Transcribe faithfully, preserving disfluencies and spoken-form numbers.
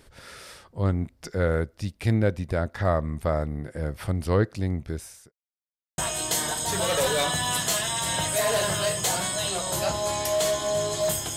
Und äh, die Kinder, die da kamen, waren äh, von Säugling bis...